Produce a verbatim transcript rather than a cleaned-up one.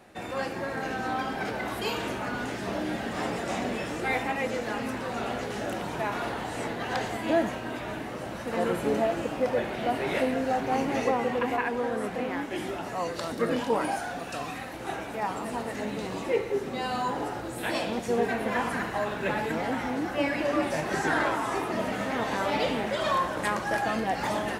Good. So does he have to pivot back to you like I have? Well, I, I will in advance. Oh, no. Different course. Okay. Yeah, I'll have it in advance. No. I feel like I forgot something. Very good. Now, Al, step on that.